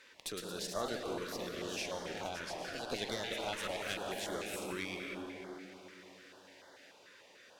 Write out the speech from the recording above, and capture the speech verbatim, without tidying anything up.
to the starter booth and you just show me the pass. Because again, the platform gives you a free